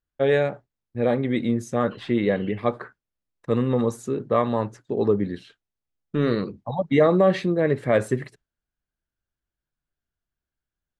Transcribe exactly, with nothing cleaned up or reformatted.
Ya herhangi bir insan şey yani bir hak tanınmaması daha mantıklı olabilir. Hmm. Ama bir yandan şimdi hani felsefik